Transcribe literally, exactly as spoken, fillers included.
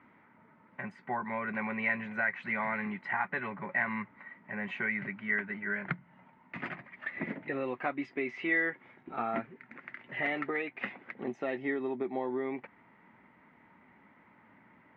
and sport mode, and then when the engine's actually on and you tap it, it'll go M and then show you the gear that you're in. Get a little cubby space here, uh, handbrake inside here, a little bit more room.